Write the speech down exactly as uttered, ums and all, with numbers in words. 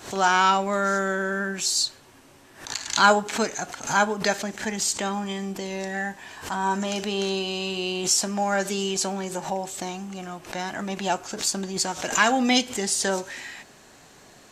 flowers. I will put a, I will definitely put a stone in there. Uh, maybe some more of these, only the whole thing, you know, bent, or maybe I'll clip some of these off. But I will make this so